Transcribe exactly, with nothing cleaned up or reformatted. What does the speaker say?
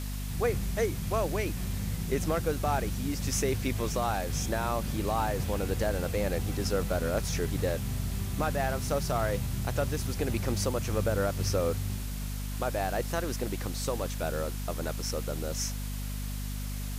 Wait, hey, whoa, wait. It's Marco's body. He used to save people's lives. Now he lies one of the dead and abandoned. He deserved better. That's true, he did. My bad, I'm so sorry. I thought this was going to become so much of a better episode. My bad, I thought it was going to become so much better of an episode than this.